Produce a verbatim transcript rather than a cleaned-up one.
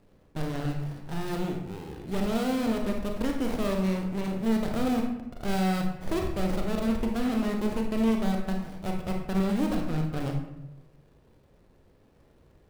Ähm, ja mä ajattelen, että kritisoin, niin, niin niitä on äh, suhteessa varmasti vähemmän kuin sitten niitä, että, että, että ne on hyvät näyttäneet.